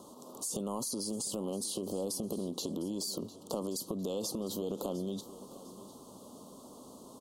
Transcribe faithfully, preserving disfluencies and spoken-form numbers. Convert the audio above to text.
Se nossos instrumentos tivessem permitido isso, talvez pudéssemos ver o caminho de